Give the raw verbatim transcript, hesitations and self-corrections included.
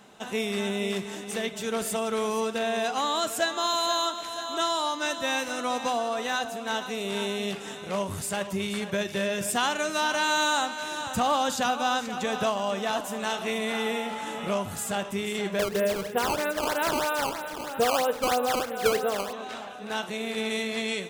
ذکر و سرود آسمان نام دل رو باید نقی، رخصتی بده سرورم تا شبم جدایت نقی، رخصتی بده سرورم تا شبم جدایت نقی.